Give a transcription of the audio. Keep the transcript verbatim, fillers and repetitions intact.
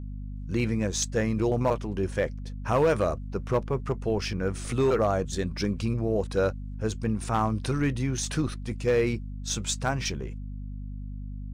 leaving a stained or mottled effect. However, the proper proportion of fluorides in drinking water has been found to reduce tooth decay substantially.